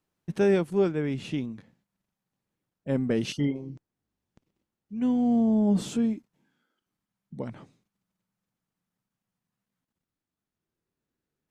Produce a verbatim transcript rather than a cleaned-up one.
Estadio de fútbol de Beijing. En Beijing. No, soy... Bueno.